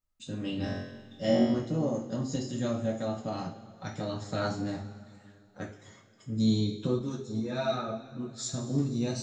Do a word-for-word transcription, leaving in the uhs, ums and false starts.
também, né? É muito. Eu não sei se tu já ouviu aquela, fa- aquela frase, né? A- De todo dia, um, um dia